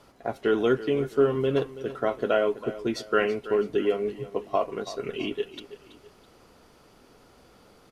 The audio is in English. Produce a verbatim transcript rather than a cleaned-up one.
After lurking for a minute, the crocodile quickly sprang toward the young hippopotamus and ate it.